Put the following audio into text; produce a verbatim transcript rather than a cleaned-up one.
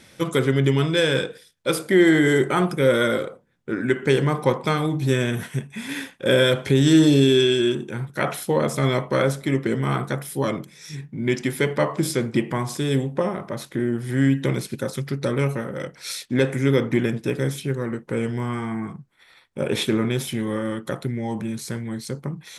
Donc, je me demandais, est-ce que entre euh, le paiement comptant ou bien euh, payer en quatre fois, ça n'a pas, est-ce que le paiement en quatre fois ne te fait pas plus dépenser ou pas? Parce que vu ton explication tout à l'heure, euh, il y a toujours de l'intérêt sur le paiement euh, échelonné sur euh, quatre mois ou bien cinq mois, je sais pas.